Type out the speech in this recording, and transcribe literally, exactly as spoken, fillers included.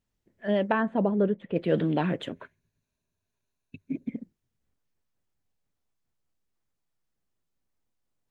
Ee, ben sabahları tüketiyordum daha çok.